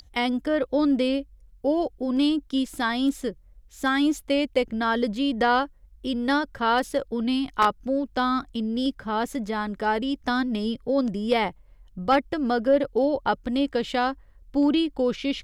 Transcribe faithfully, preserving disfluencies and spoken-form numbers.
anchor होंदे ओह् उ'नें की साइंस साइंस ते टैक्नालोजी दा इन्ना खास उ'नें आपूं तां इन्नी खास जानकारी तां नेईं होंदी ऐ बट मगर ओह् अपने कशा पूरी कोशिश